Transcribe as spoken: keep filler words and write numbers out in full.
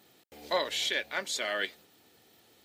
Oh shit, I'm sorry.